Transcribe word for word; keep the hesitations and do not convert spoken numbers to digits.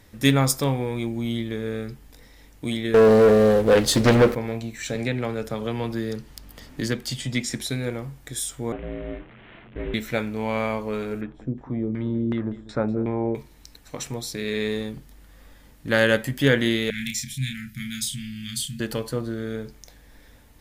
Dès l'instant où, où il, euh, où il, euh, bah, il se développe en Mangekyou Sharingan, là on atteint vraiment des, des aptitudes exceptionnelles, hein, que ce soit les flammes noires, euh, le Tsukuyomi, le Susanoo. Franchement, c'est. La, la pupille, elle est, elle est exceptionnelle. Elle permet à son, à son détenteur de,